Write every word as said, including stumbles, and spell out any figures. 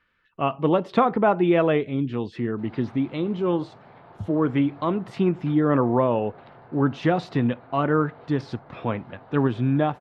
Uh, but let's talk about the L A Angels here, because the Angels, for the umpteenth year in a row, were just an utter disappointment. There was nothing